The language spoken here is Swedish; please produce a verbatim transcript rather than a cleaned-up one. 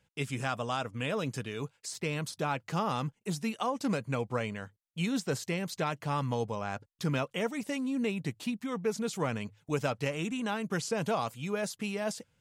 If you have a lot of mailing to do, Stamps dot com is the ultimate no-brainer. Use the Stamps dot com mobile app to mail everything you need to keep your business running with up to eighty-nine percent off U S P S